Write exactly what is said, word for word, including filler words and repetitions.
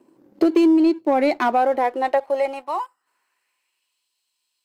তো তিন মিনিট পরে আবারও ঢাকনাটা খুলে নিব।